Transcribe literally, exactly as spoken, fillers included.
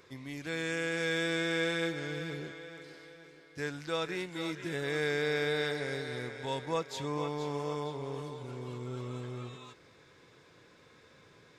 میره دلداری میده بابا تو